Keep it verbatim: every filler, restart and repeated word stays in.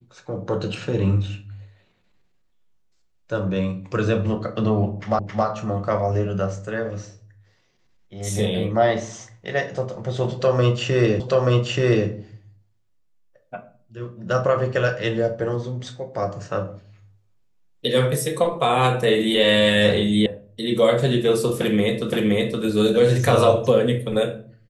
se comporta diferente também. Por exemplo, no, ca- no Ma- Batman Cavaleiro das Trevas, ele é bem Sim. mais. Ele é to- uma pessoa totalmente, totalmente. deu- Dá pra ver que ela- ele é apenas um psicopata, sabe? Ele é um psicopata, ele é, É, ele, ele gosta de ver o sofrimento, o sofrimento dos outros, ele gosta de causar o exato. pânico, né?